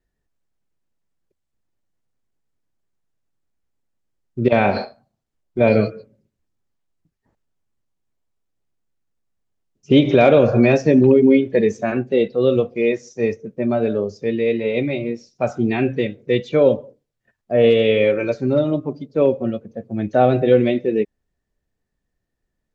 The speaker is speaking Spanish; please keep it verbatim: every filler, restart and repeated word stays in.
Ya, claro. Sí, claro, se me hace muy, muy interesante todo lo que es este tema de los L L M, es fascinante. De hecho, eh, relacionándolo un poquito con lo que te comentaba anteriormente de